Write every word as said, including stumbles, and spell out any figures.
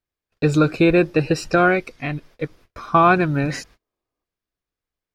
is located the historic and eponymous